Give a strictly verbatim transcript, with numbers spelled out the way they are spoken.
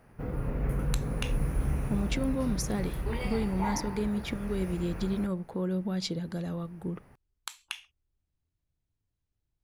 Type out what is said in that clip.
Omucungwa omusale guli mu maaso g'emicungwa ebiri egirina obukoola obwa kiragala waggulu.